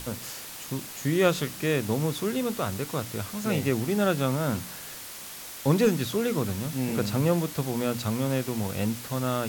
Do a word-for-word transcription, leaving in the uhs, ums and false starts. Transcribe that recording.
그러니까 주 주의하실 게 너무 쏠리면 또 안 될 것 같아요. 항상 네. 이게 우리나라 장은 언제든지 쏠리거든요. 그러니까 음. 작년부터 보면 작년에도 뭐 엔터나